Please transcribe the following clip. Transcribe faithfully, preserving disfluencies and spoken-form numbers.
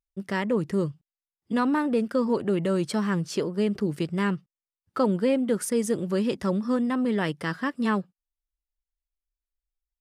cá đổi thưởng. Nó mang đến cơ hội đổi đời cho hàng triệu game thủ Việt Nam. Cổng game được xây dựng với hệ thống hơn năm mươi loài cá khác nhau.